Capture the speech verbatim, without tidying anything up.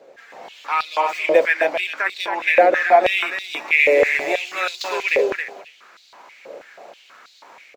a los independentistas que vulneraron la ley y que el día uno de octubre